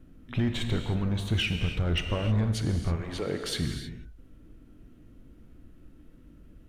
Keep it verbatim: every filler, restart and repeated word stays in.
Mitglied der Kommunistischen Partei Spaniens im Pariser Exil.